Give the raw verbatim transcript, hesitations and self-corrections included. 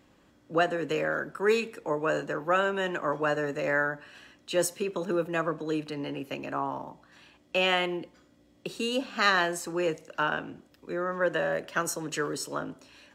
whether they're Greek or whether they're Roman or whether they're just people who have never believed in anything at all. And he has with, um, we remember the Council of Jerusalem,